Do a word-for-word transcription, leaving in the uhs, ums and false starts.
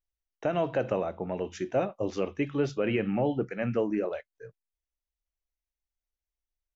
Tant al català com a l'occità els articles varien molt depenent del dialecte.